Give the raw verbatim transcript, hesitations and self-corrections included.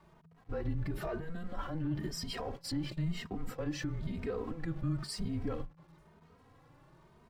Bei den Gefallenen handelt es sich hauptsächlich um Fallschirmjäger und Gebirgsjäger.